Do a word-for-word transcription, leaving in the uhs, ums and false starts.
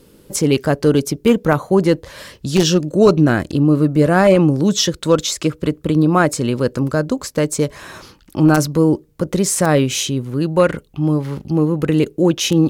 которые теперь проходят ежегодно, и мы выбираем лучших творческих предпринимателей. В этом году, кстати, у нас был потрясающий выбор. Мы, мы выбрали очень